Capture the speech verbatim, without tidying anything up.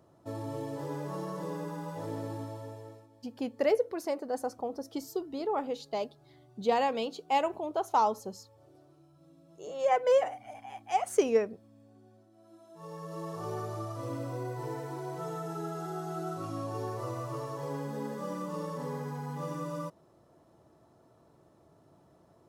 De que treze por cento dessas contas que subiram a hashtag diariamente eram contas falsas. E é meio... É, é assim... É...